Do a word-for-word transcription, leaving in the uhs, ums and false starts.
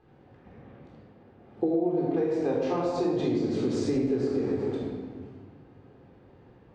All who place their trust in Jesus receive this gift.